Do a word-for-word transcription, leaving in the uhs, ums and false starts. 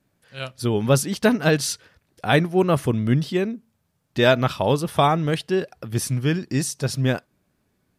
Ja. So, und was ich dann als Einwohner von München, der nach Hause fahren möchte, wissen will, ist, dass mir